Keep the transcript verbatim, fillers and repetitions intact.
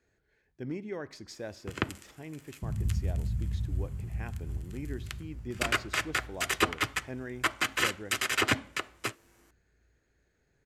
The meteoric success of the tiny fish market in Seattle speaks to what can happen when leaders heed the advice of Swiss philosopher Henry Frederick